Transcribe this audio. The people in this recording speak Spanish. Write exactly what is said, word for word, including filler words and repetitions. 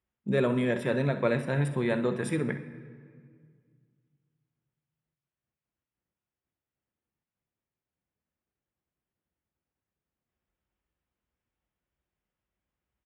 de la universidad en la cual estás estudiando te sirve.